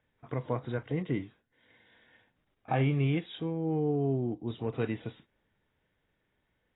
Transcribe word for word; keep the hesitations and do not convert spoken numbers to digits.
a proposta de aprendiz. Aí nisso, os motoristas